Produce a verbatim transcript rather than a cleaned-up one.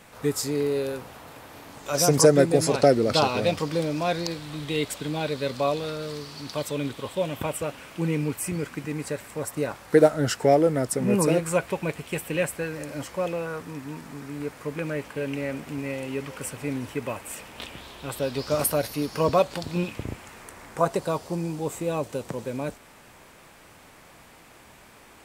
Deci simțeam mai confortabil așa. Da, aveam probleme mari de exprimare verbală în fața unui microfon, în fața unei mulțimiri cât de mici ar fi fost ea. Păi da, în școală n-ați învățat? Nu, exact, tocmai că chestiile astea în școală, e, problema e că ne, ne educă să fim inhibați. Asta, adică asta ar fi, probabil, poate că acum o fi altă problemă.